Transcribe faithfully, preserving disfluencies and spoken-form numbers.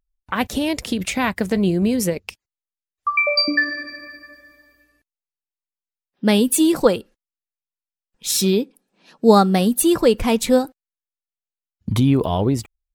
I can't keep track of the new music. 没机会。十，我没机会开车。Do you always